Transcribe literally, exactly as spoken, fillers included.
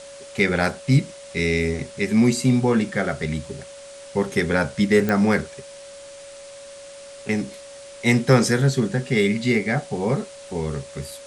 que Brad Pitt eh, es muy simbólica la película, porque Brad Pitt es la muerte. En- entonces resulta que él llega por, por, pues,